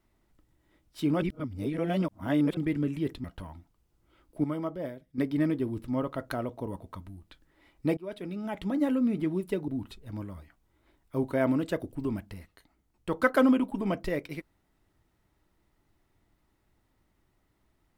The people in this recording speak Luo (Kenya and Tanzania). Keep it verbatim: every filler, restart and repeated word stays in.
Chieng' no nyiro lanyo aina bed maliet matong'. Kuom maber ne gineno jawuoth moro ka kalo korwako kabut. Ne giwacho ni ng'at manyalo miyo jawuoth cha but e moloyo. Auka yamo nochako kudho matek. To kaka nomedo kudho matek